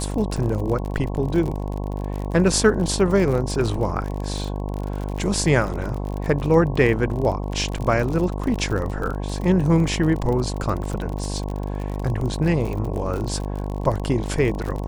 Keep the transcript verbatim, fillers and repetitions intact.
useful to know what people do, and a certain surveillance is wise. Josiana had Lord David watched by a little creature of hers, in whom she reposed confidence, and whose name was Barkilphedro.